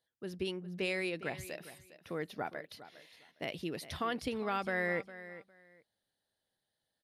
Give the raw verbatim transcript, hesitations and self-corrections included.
was being was very, being aggressive, very aggressive towards Robert, towards Robert, that he was taunting he was taunting Robert, Robert